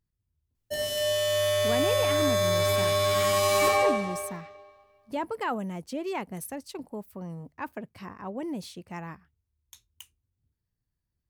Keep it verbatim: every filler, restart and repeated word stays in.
Wane ne Ahmad Musa? Ahmad Musa ya buga wa Najeriya gasar cin kofin Afirka a wannan shekara.